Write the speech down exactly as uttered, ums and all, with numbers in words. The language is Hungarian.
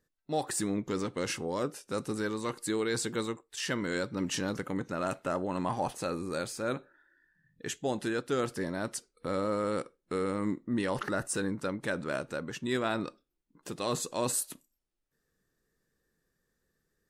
maximum közepes volt, tehát azért az akciórészek azok semmi olyat nem csináltak, amit ne láttál volna már hatszázezerszer, és pont, hogy a történet ö, ö, miatt lett szerintem kedveltebb, és nyilván tehát az, azt